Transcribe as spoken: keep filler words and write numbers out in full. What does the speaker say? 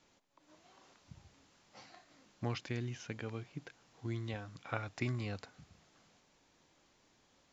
может и алиса говорит хуйня а ты нет